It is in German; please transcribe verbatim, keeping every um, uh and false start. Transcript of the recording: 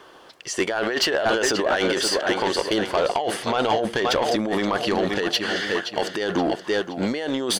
Ist egal, welche Adresse du eingibst, du kommst auf jeden Fall auf meine Homepage, auf die Moving Monkey Homepage, auf der du mehr News